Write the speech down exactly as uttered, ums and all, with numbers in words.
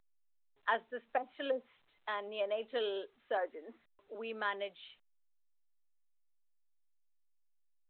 As the specialist and neonatal surgeons, we manage